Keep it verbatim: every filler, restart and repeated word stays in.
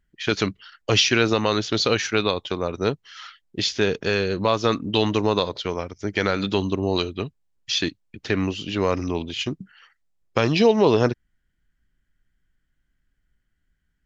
İşte tüm aşure zamanı mesela aşure dağıtıyorlardı. İşte e, bazen dondurma dağıtıyorlardı. Genelde dondurma oluyordu. İşte Temmuz civarında olduğu için. Bence olmalı. Hani